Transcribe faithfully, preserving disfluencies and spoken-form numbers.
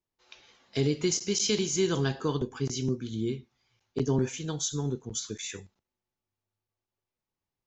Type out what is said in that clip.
Elle était spécialisée dans l'accord de prêts immobiliers et dans le financement de construction.